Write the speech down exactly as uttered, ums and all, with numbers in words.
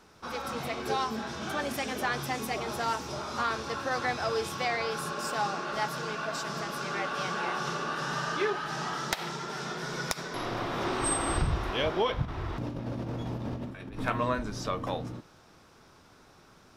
fifteen seconds off, twenty seconds on, ten seconds off. Um, the program always varies, so that's when we push intensity right at the end here. You. Yeah, boy. The camera lens is so cold.